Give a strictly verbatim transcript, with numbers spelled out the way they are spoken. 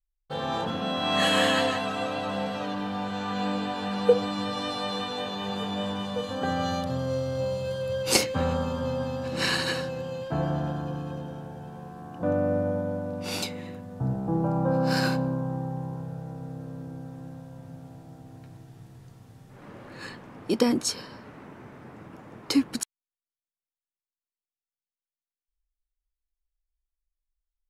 一旦姐，对不起。